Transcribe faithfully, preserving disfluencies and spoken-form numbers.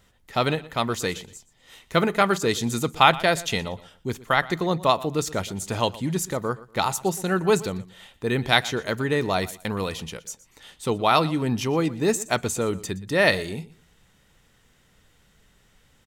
Covenant Conversations. Covenant Conversations is a podcast channel with practical and thoughtful discussions to help you discover gospel-centered wisdom that impacts your everyday life and relationships. So while you enjoy this episode today,